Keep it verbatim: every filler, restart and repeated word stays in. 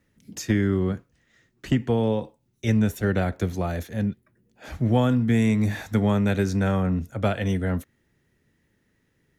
to people in the third act of life. And one being the one that is known about Enneagram